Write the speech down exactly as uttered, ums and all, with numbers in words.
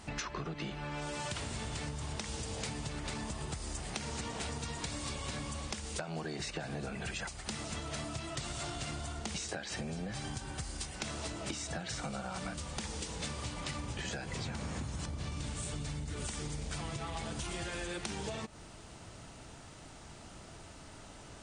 Çukuru değil. Ben burayı eski haline döndüreceğim. İster seninle, ister sana rağmen düzelteceğim. Gözüm kana,